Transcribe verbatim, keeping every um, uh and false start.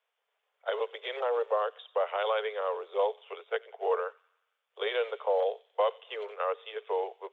I will begin my remarks by highlighting our results for the second quarter. Later in the call, Bob Kuhn, our C F O, will